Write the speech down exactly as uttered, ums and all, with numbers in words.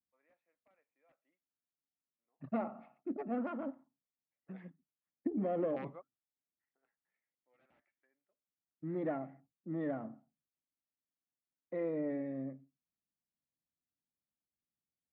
podría ser parecido a ti, ¿no? Vale. Por el acento. Mira, mira. Eh,